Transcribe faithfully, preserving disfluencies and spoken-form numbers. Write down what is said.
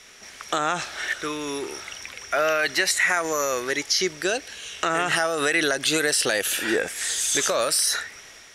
uh, to uh, just have a very cheap girl uh, and have a very luxurious life. Yes. Because